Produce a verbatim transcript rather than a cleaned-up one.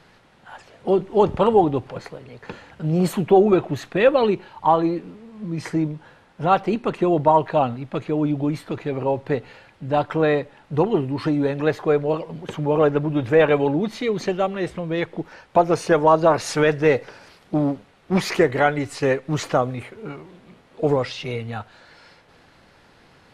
Od, od prvog do poslednjeg. Nisu to uvek uspevali, ali, mislim, znate, ipak je ovo Balkan, ipak je ovo jugoistok Evrope. Dakle, dobro, duše i u Engleskoj su morale da budu dve revolucije u sedamnaestom veku, pa da se vladar svede u uske granice ustavnih ovlašćenja.